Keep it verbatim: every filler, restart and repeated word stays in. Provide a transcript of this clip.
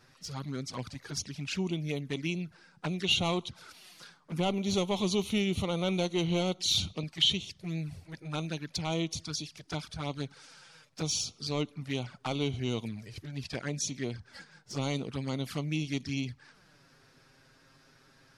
So haben wir uns auch die christlichen Schulen hier in Berlin angeschaut. Und wir haben in dieser Woche so viel voneinander gehört und Geschichten miteinander geteilt, dass ich gedacht habe, das sollten wir alle hören. Ich will nicht der Einzige sein oder meine Familie, die